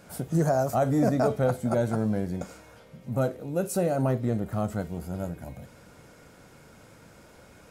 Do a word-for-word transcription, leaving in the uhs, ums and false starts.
You have. I've used EcoPest. You guys are amazing. But let's say I might be under contract with another company.